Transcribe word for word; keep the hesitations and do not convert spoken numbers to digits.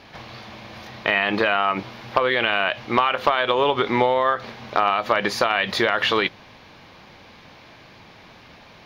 And um, probably going to modify it a little bit more uh, if I decide to actually